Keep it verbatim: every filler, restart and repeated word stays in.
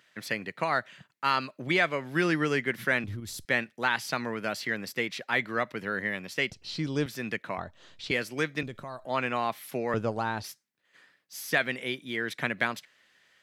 I'm saying Dakar. Um, we have a really, really good friend who spent last summer with us here in the States. I grew up with her here in the States. She lives in Dakar. She has lived in Dakar on and off for the last seven, eight years, kind of bounced.